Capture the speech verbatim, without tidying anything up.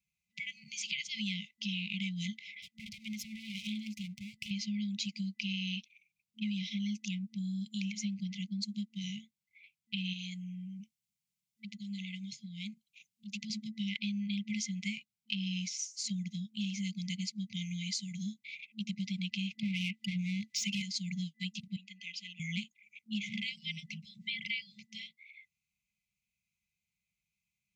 pero ni siquiera sabía que era igual. Pero también es sobre viaje en el tiempo, que es sobre un chico que, que viaja en el tiempo y se encuentra con su papá en, cuando él era más joven. Y tipo su papá en el presente es sordo y ahí se da cuenta que su papá no es sordo y tipo tiene que descubrir cómo se quedó sordo y tipo intentar salvarle. Y es re bueno, tipo me re gusta.